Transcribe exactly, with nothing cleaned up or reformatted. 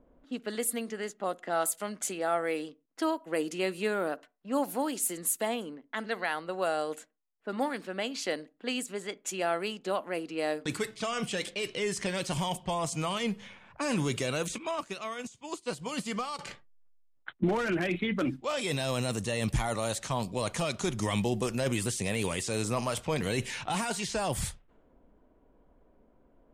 Thank you for listening to this podcast from T R E, Talk Radio Europe, your voice in Spain and around the world. For more information, please visit T R E dot radio. A quick time check. It is coming out to half past nine, and we're going over to Mark at our own sports desk. Morning to you, Mark. Morning, how you keeping? Well, you know, another day in paradise. Can't, well, I can't, could grumble, but nobody's listening anyway, so there's not much point, really. Uh, how's yourself?